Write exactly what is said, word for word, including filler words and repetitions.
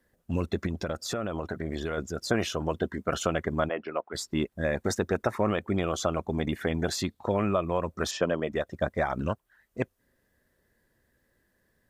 molte più interazione, molte più visualizzazioni, ci sono molte più persone che maneggiano questi, eh, queste piattaforme e quindi non sanno come difendersi con la loro pressione mediatica che hanno. E